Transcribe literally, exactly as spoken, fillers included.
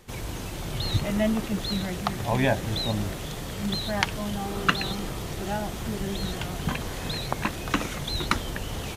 And then you can see right here. Oh yeah, there's some. And the crack going all the way down, but I don't see it even out.